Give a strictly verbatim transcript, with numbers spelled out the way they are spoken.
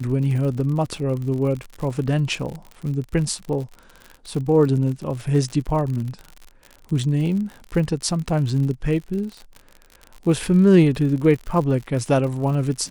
when he heard the mutter of the word providential from the principal subordinate of his department, whose name, printed sometimes in the papers, was familiar to the great public as that of one of its